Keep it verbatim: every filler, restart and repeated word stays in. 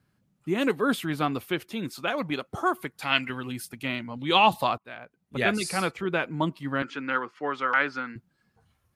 the anniversary is on the fifteenth, so that would be the perfect time to release the game. We all thought that. But yes. then they kind of threw that monkey wrench in there with Forza Horizon